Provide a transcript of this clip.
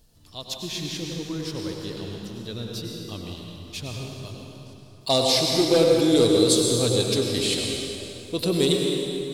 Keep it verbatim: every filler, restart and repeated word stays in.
আজকে শীর্ষ খবরে সবাইকে আমন্ত্রণ জানাচ্ছি আমি শাহুল আলম। আজ শুক্রবার দুই আগস্ট দু হাজার চব্বিশ সাল। প্রথমেই